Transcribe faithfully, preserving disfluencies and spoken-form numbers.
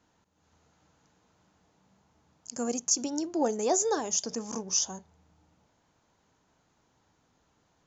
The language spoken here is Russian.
говорит тебе не больно я знаю что ты вруша